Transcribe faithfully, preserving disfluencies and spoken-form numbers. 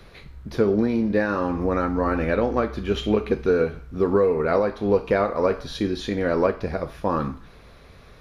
to lean down when I'm riding. I don't like to just look at the, the road. I like to look out. I like to see the scenery. I like to have fun.